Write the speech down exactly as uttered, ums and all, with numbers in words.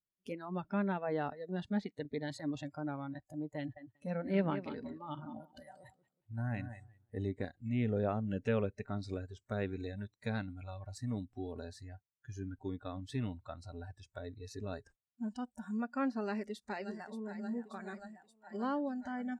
oma kanava ja, ja myös mä sitten pidän semmoisen kanavan, että miten kerron evankeliumin maahanmuuttajalle. Näin. Eli Niilo ja Anne, te olette kansanlähetyspäiville ja nyt käännymme, Laura, sinun puoleesi ja kysymme, kuinka on sinun kansanlähetyspäiviesi laita. No tottahan mä kansanlähetyspäivillä olen mukana lauantaina